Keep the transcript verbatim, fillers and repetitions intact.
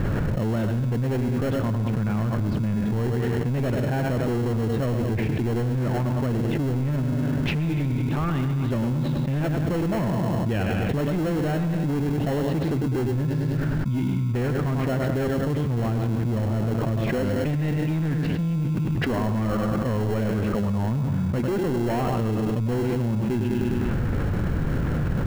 eleven. Then they got to do press conference for an hour because it's mandatory. Then they got to pack up, go to the hotel, get their shit together, and they're on a flight at two a m, changing time zones, and have to play tomorrow. Yeah. So like you later that with the politics of the business, you, their contracts, their personal lives, which we all have that cause stress, and then inter-team drama or, or whatever's going on. Like there's a lot of emotional and physical